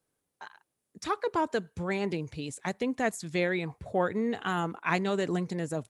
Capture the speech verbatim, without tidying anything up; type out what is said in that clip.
Talk about the branding piece. I think that's very important. Um, I know that LinkedIn is a